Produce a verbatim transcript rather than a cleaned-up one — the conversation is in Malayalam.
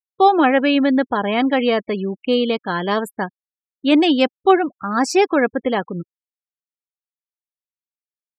എപ്പോ മഴ പെയ്യുമെന്ന് പറയാൻ കഴിയാത്ത യു കെയിലെ കാലാവസ്ഥ എന്നെ എപ്പോഴും ആശയക്കുഴപ്പത്തിലാക്കുന്നു.